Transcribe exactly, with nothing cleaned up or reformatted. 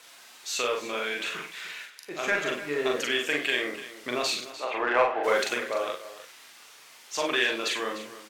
serve mode. It's and, tragic, and, yeah, and yeah. to be thinking, I mean, that's, that's a really helpful way to think about it. Somebody in this room